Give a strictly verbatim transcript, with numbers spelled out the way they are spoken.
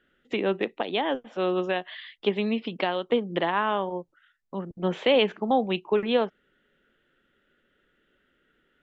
vestidos de payasos, o sea, ¿qué significado tendrá? O, o no sé, es como muy curioso.